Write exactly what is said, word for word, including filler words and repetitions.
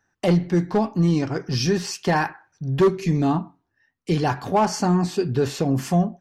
Elle peut contenir jusqu'à documents et la croissance de son fonds